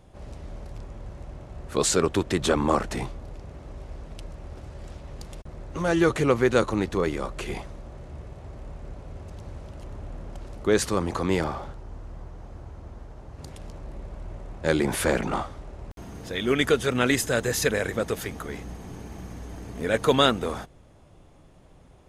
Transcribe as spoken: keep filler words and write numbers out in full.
Fossero tutti già morti. Meglio che lo veda con i tuoi occhi. Questo, amico mio, è l'inferno. Sei l'unico giornalista ad essere arrivato fin qui. Mi raccomando,